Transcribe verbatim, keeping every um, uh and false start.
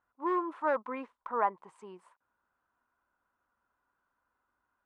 Room for a brief parenthesis.